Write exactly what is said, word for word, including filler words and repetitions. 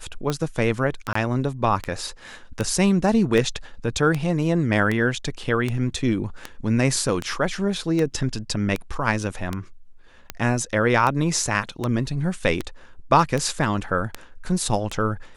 was the favorite island of Bacchus, the same that he wished the Tyrrhenian mariners to carry him to, when they so treacherously attempted to make prize of him. As Ariadne sat lamenting her fate, Bacchus found her, consoled her,